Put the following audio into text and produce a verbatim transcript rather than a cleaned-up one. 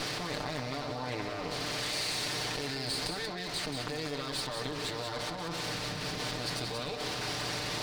I am not lying about it. It is three weeks from the day that I started, July fourth is today.